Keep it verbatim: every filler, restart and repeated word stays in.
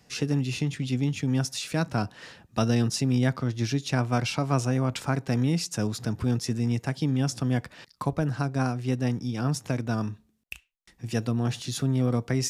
siedemdziesięciu dziewięciu miast świata badającymi jakość życia Warszawa zajęła czwarte miejsce, ustępując jedynie takim miastom jak Kopenhaga, Wiedeń i Amsterdam. Wiadomości z Unii Europejskiej